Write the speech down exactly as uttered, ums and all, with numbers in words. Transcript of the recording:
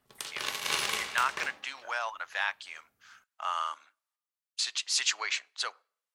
You, you're not going to do well in a vacuum um, situ- situation. So